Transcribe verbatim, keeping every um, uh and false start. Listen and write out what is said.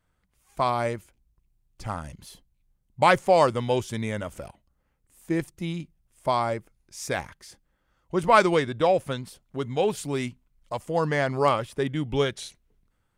fifty-five times. By far the most in the N F L. fifty-five sacks. Which, by the way, the Dolphins, with mostly a four-man rush, they do blitz